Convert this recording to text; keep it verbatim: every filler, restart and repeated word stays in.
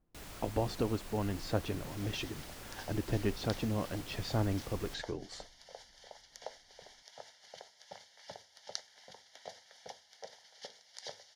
Albosta was born in Saginaw, Michigan, and attended Saginaw and Chesaning public schools.